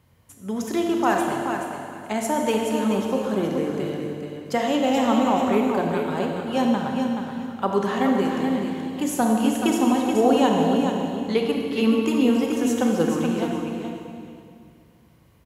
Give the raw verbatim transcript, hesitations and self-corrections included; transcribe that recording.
दूसरे के पास है पास है ऐसा देख के हम उसको खरीद लेते हैं, चाहे वह हमें ऑपरेट करना आए या ना या ना। अब उदाहरण देते हैं कि संगीत की समझ हो या नहीं, लेकिन कीमती म्यूजिक सिस्टम जरूरी है।